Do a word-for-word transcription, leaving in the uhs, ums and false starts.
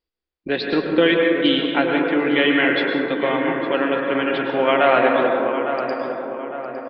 Destructoid y Adventure Gamers punto com fueron los primeros en jugar a la demo de juego.